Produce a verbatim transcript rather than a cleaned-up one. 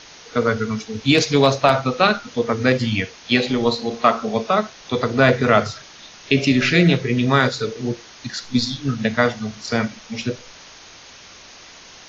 сказать, что если у вас так-то так, то тогда диета. Если у вас вот так и вот так, то тогда операция. Эти решения принимаются вот эксклюзивно для каждого пациента, потому что